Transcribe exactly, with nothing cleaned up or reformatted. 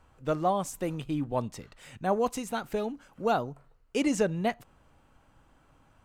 The Last Thing He Wanted. Now, what is that film? Well, it is a Netflix